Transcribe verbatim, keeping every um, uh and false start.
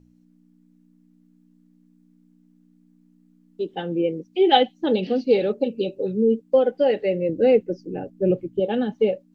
Y también, sí, a veces también considero que el tiempo es muy corto dependiendo de, pues, la- de lo que quieran hacer.